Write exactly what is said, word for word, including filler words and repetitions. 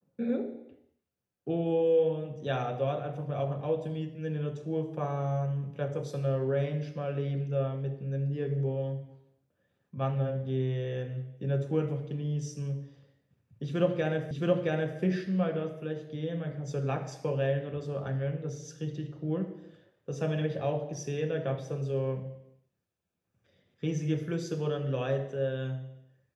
Mhm. Und ja, dort einfach mal auch 'n Auto mieten, in die Natur fahren, vielleicht auf so 'ner Ranch mal leben da mitten im Nirgendwo, wandern gehen, die Natur einfach genießen. Ich würde auch gerne ich würde auch gerne fischen mal dort vielleicht gehen. Man kann so Lachsforellen oder so angeln, das ist richtig cool. Das haben wir nämlich auch gesehen, da gab's dann so riesige Flüsse, wo dann Leute